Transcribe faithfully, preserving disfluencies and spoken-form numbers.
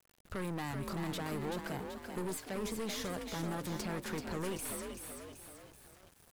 Pre-man Common Jay Walker, who was fatally shot by Northern Territory Police.